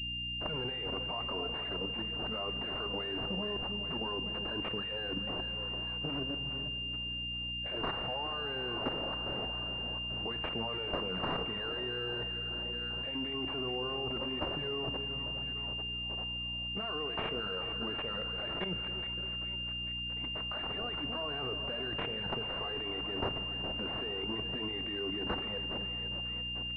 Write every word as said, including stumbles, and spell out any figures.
In the name Apocalypse Trilogy is about different ways the world, the world potentially ends. As far as which one is a scarier ending to the world of these two, not really sure which are. I think, I feel like you probably have a better chance at fighting against the Thing than you do against Ant-Man.